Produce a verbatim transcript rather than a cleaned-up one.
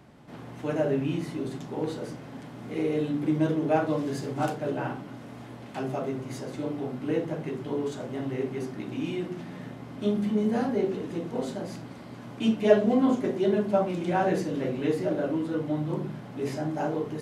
fuera de vicios y cosas, el primer lugar donde se marca la alfabetización completa, que todos sabían leer y escribir, infinidad de, de cosas, y que algunos que tienen familiares en la iglesia, a la luz del mundo, les han dado testimonio.